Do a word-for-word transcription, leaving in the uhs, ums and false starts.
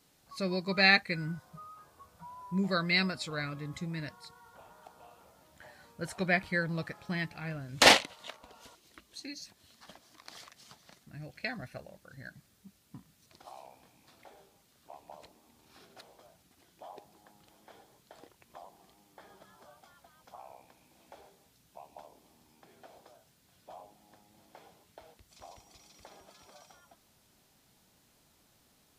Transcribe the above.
So we'll go back and move our mammoths around in two minutes. Let's go back here and look at Plant Island. Oopsies. My whole camera fell over here.